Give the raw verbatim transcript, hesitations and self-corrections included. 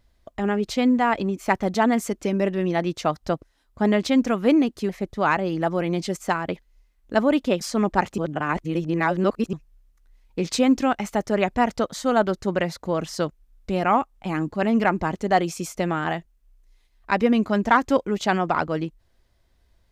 È una vicenda iniziata già nel settembre duemiladiciotto, quando il centro venne chiuso a effettuare i lavori necessari. Lavori che sono partiti di Naughty. Il centro è stato riaperto solo ad ottobre scorso, però è ancora in gran parte da risistemare. Abbiamo incontrato Luciano Bagoli,